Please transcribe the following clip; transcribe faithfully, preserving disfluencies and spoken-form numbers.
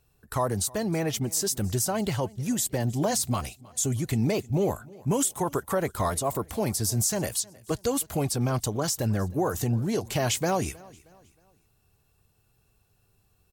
card and spend management system designed to help you spend less money so you can make more. Most corporate credit cards offer points as incentives, but those points amount to less than their worth in real cash value.